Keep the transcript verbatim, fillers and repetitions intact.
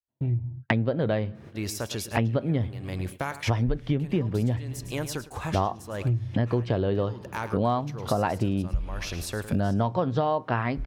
Anh vẫn ở đây, anh vẫn nhảy, và anh vẫn kiếm tiền với nhảy. Đó, là câu trả lời rồi, đúng không? Còn lại thì nó còn do cái